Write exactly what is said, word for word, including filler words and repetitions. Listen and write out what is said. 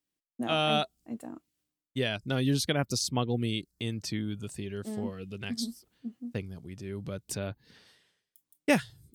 No, uh, I, I don't. Yeah, no, you're just going to have to smuggle me into the theater mm. for the next mm-hmm. thing that we do. But uh, yeah,